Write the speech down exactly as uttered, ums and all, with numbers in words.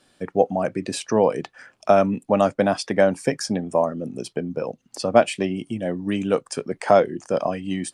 what might be destroyed um, when I've been asked to go and fix an environment that's been built. So I've actually, you know, re-looked at the code that I use